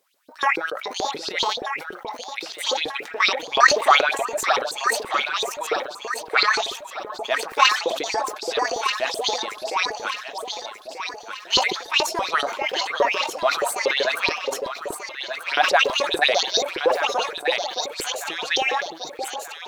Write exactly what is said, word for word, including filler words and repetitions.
Contact